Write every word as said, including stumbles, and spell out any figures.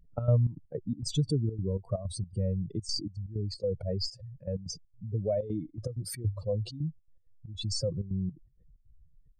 Um, it's just a really well crafted game. It's it's really slow paced, and the way it doesn't feel clunky, which is something